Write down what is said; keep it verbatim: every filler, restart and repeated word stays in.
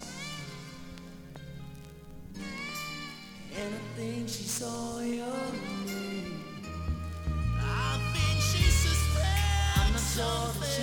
And I think she saw your name. I think she suspects. I'm not sure.